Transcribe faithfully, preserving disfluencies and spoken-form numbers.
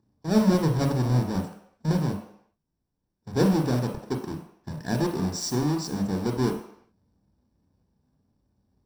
I'll never have it in my life. Never. Then he got up quickly and added in a serious and deliberate